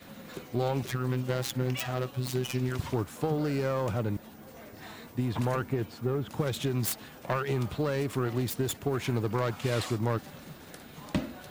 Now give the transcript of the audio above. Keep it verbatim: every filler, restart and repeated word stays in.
long-term investments, how to position your portfolio, how to these markets. Those questions are in play for at least this portion of the broadcast with Mark.